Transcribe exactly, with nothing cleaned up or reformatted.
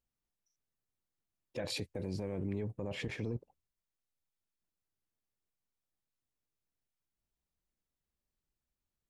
Gerçekten izlemedim. Niye bu kadar şaşırdın?